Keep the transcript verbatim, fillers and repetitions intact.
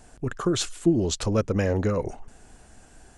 would curse fools to let the man go.